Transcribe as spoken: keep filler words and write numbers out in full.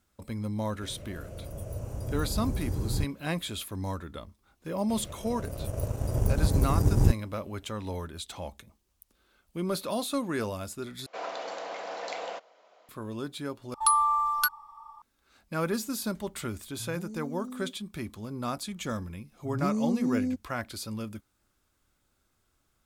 helping the martyr spirit. There are some people who seem anxious for martyrdom. They almost court it. That is not the thing about which our Lord is talking. We must also realize that it is for religio-political. Now, it is the simple truth to say that there were Christian people in Nazi Germany who were not only ready to practice and live the